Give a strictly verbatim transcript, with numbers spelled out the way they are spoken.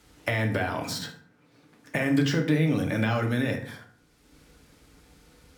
and bounced. And the trip to England, and that would have been it.